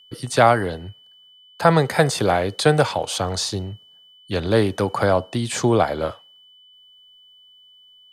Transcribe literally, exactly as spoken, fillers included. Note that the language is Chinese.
一家人，他们看起来真的好伤心，眼泪都快要滴出来了。